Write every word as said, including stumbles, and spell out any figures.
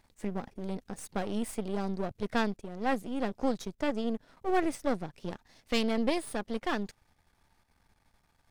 Fil-waqt li l-inqas pajjiż li għandu applikanti għall-ażil għal kull ċittadin huwa l-Slovakkja fejn hemm biss applikant